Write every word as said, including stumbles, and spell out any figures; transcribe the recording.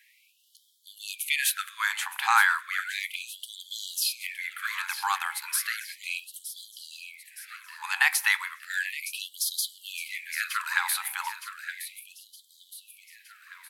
Should feed us the voyage from Tyre, we arrived in and we greeted the brothers and stayed with them. Well, the next day we prepared an exchange and we entered the house of Philip.